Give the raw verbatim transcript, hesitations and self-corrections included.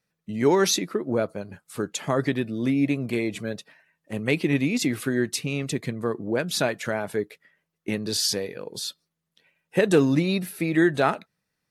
your secret weapon for targeted lead engagement and making it easier for your team to convert website traffic into sales. Head to lead feeder dot com